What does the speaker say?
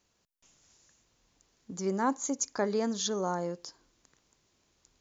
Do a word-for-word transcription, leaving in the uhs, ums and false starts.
двенадцать колен жилают